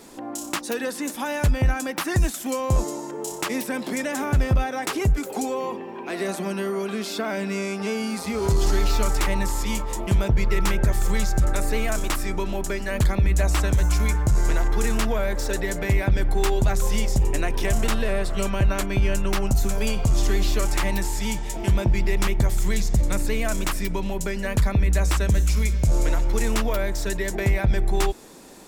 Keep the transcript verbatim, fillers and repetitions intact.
So just if I mean I'm a tennis swole. It's some pain and me, but I keep it cool. I just wanna roll it shining, yeah, easy. Straight shot Hennessy, you might be they make a freeze. I say I'm it, but more benya come in that cemetery. When I put in work, so they bay I make go overseas. And I can't be less, no man I mean you're known to me. Straight shot Hennessy, you might be they make a freeze. I say I'm it, but more benya come in that cemetery. When I put in work, so they bay I make go